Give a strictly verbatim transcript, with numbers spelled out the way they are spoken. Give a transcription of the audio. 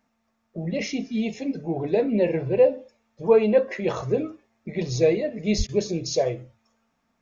Ulac-it yifen deg uglam n rrebrab d wayen akk yexdem deg Lezzayer deg yiseggasen n tesɛin.